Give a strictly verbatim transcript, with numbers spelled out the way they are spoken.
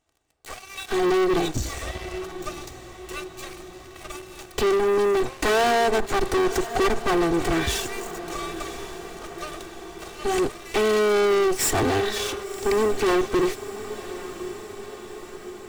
alegres, que ilumine cada parte de tu cuerpo al entrar. Y al exhalar, limpia y purifica.